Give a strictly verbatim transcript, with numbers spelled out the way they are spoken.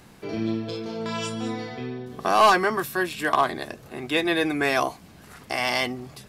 Well, I remember first drawing it and getting it in the mail and